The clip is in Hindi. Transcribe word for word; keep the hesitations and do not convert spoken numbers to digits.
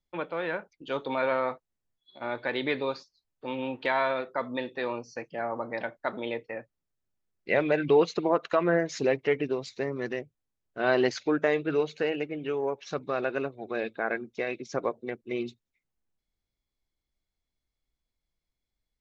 बताओ यार, जो तुम्हारा अ, करीबी दोस्त, तुम क्या कब मिलते हो उनसे, क्या वगैरह कब मिले थे? यार मेरे दोस्त बहुत कम है, सिलेक्टेड ही दोस्त हैं मेरे। अ, स्कूल टाइम के दोस्त हैं, लेकिन जो अब सब अलग अलग हो गए। कारण क्या है कि सब अपने अपनी